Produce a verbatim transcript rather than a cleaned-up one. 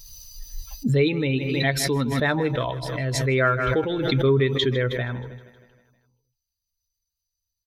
They make excellent family dogs as they are totally devoted to their family.